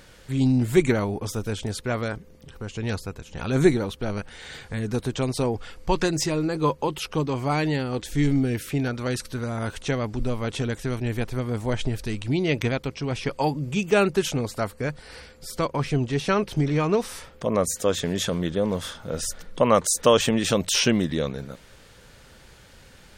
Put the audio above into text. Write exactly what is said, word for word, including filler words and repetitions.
Wien wygrał ostatecznie sprawę, chyba jeszcze nie ostatecznie, ale wygrał sprawę dotyczącą potencjalnego odszkodowania od firmy Finadvice, która chciała budować elektrownie wiatrowe właśnie w tej gminie. Gra toczyła się o gigantyczną stawkę, sto osiemdziesiąt milionów? Ponad sto osiemdziesiąt milionów, ponad sto osiemdziesiąt trzy miliony. No.